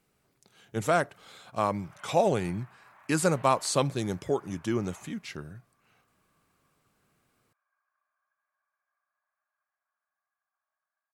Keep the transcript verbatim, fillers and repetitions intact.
In fact, um, calling isn't about something important you do in the future.